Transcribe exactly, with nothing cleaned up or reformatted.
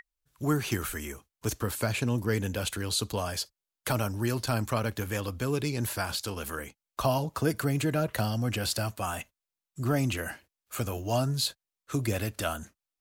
We're here for you with professional-grade industrial supplies. Count on real-time product availability and fast delivery. Call, click Grainger dot com, or just stop by. Grainger, for the ones who get it done.